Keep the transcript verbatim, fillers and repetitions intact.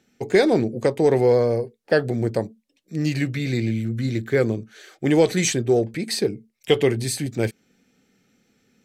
Canon, у которого, как бы мы там не любили или любили Canon, у него отличный Dual Pixel, который действительно